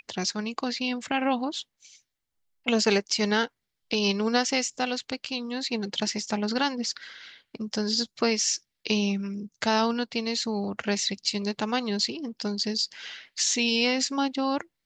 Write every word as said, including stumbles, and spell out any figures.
ultrasónicos y infrarrojos, los selecciona en una cesta los pequeños y en otra cesta los grandes. Entonces, pues em, cada uno tiene su restricción de tamaño, ¿sí? Entonces, si es mayor,